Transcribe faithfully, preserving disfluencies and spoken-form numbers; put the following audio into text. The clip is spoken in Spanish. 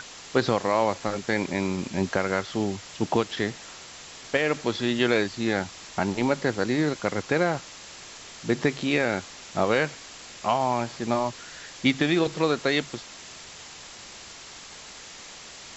pues ahorraba bastante en, en, en cargar su, su coche, pero pues sí, yo le decía, anímate a salir de la carretera, vete aquí a, a ver, no, es que no. Y te digo otro detalle, pues